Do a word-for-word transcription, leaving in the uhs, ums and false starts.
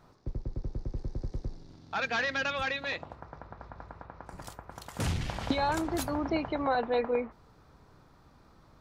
अरे गाड़ी मैडम गाड़ी में यार मुझे दूर देख के मार रहा है कोई।